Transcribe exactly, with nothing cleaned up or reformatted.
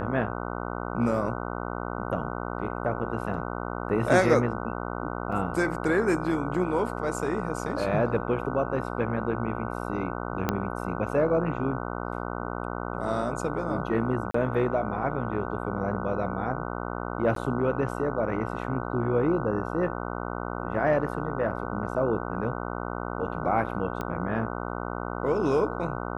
Gêmea? Não. Então, o que que tá acontecendo? Tem esse é, Gêmeas... Ah. Teve trailer de um, de um novo que vai sair recente? É, depois tu bota aí Superman dois mil e vinte e seis, dois mil e vinte e cinco. Vai sair agora em julho. Ah, não sabia não. O James Gunn veio da Marvel, um diretor familiar embora da Marvel, e assumiu a D C agora. E esse filme que tu viu aí, da D C, já era esse universo. Vai começar outro, entendeu? Outro Batman, outro Superman. Ô, louco!